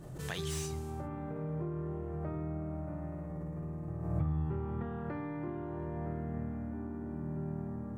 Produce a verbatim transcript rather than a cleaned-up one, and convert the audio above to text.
país.